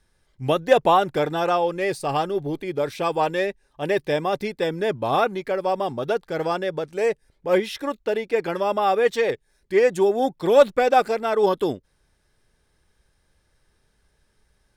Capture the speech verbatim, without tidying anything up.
મદ્યપાન કરનારાઓને સહાનુભૂતિ દર્શાવવાને અને તેમાંથી તેમને બહાર નીકળવામાં મદદ કરવાને બદલે બહિષ્કૃત તરીકે ગણવામાં આવે છે, તે જોવું ક્રોધ પેદા કરનારું હતું.